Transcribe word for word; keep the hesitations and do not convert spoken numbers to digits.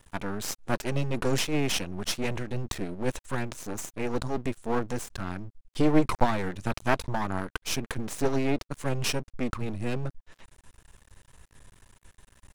matters that in a negotiation which he entered into with Francis a little before this time, he required that that monarch should conciliate the friendship between him